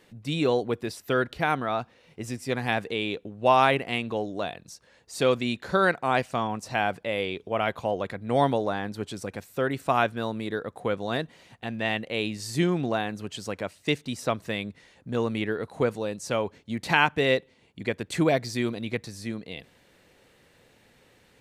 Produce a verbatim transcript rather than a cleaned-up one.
deal with this third camera is it's going to have a wide angle lens. So the current iPhones have a what I call like a normal lens, which is like a thirty-five millimeter equivalent, and then a zoom lens, which is like a fifty something millimeter equivalent. So you tap it, you get the two X zoom, and you get to zoom in.